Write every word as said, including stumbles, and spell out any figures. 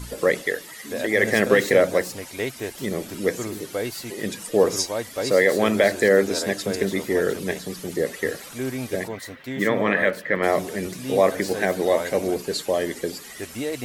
right here. So you got to kind of break it up, like, you know, with into fourths. So I got one back there, this next one's going to be here, the next one's going to be up here. Okay? You don't want to have to come out, and a lot of people have a lot of trouble with this fly because